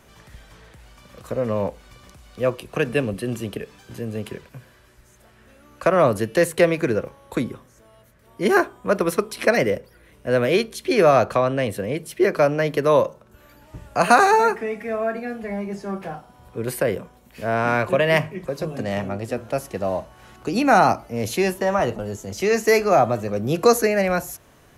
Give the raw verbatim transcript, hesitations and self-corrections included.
からの、いや、オッケー。これでも全然いける。全然いける。からの、絶対スキャミ来るだろ。来いよ。いや、待って、そっち行かないで。いやでも エイチピー は変わんないんですよね。エイチピー は変わんないけど、あはークイック終わりなんじゃないでしょうか。うるさいよ。あー、これね、これちょっとね、負けちゃったっすけど、これ今、えー、修正前でこれですね、修正後はまずこれにこ数になります。